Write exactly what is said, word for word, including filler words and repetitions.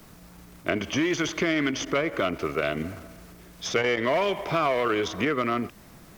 And Jesus came and spake unto them, saying, All power is given unto